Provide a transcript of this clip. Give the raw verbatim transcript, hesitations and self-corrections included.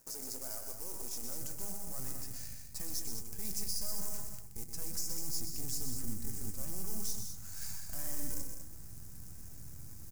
things about the book which are notable. One, it tends to repeat itself. It takes things, it gives them from different angles. And